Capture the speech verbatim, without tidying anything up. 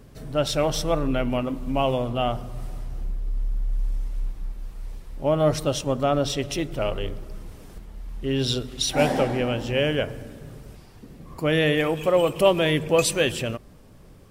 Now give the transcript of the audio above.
da se osvrnemo malo na ono što smo danas i čitali iz Svetog evanđelja, koje je upravo tome i posvećeno.